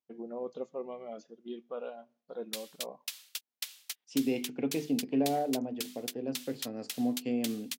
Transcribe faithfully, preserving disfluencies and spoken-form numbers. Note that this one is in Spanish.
de alguna u otra forma me va a servir para, para el nuevo trabajo. Sí, de hecho creo que siento que la, la mayor parte de las personas como que